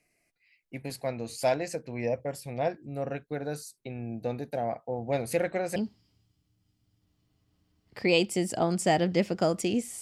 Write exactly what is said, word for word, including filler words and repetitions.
Y pues cuando sales a tu vida personal, no recuerdas en dónde trabajas, o bueno, sí recuerdas. Creates its own set of difficulties.